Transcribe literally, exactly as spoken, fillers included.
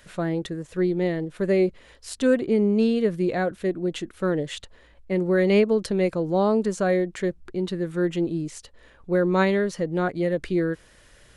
Terrifying to the three men, for they stood in need of the outfit which it furnished, and were enabled to make a long-desired trip into the Virgin East, where miners had not yet appeared.